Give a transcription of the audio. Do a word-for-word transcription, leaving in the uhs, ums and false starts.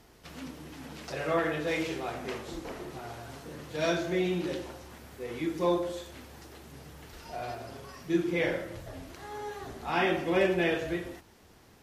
at an organization like this. Uh, it does mean that, that you folks uh, do care. I am Glenn Nesbitt.